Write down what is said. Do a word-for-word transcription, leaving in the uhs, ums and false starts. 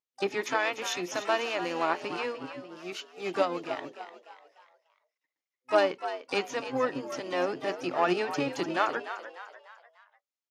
If you're trying to shoot somebody and they laugh at you, you, you go again. But it's important to note that the audio tape did not record